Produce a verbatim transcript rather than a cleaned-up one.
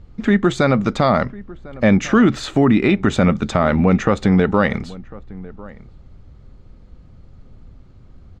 three percent of the time, and truths forty-eight percent of the time when trusting their brains.